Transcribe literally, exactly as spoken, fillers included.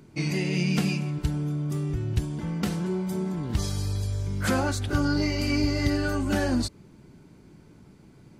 Crossed a little